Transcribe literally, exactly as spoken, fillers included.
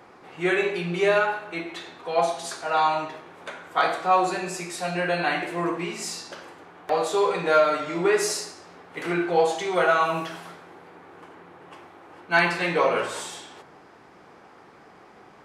Here in India it costs around five thousand six hundred ninety-four rupees. Also in the U S it will cost you around ninety-nine dollars.